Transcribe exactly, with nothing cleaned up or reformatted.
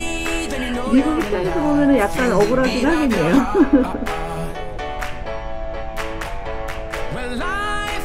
미국 스타일에서 보면 약간 억울하긴 하겠네요.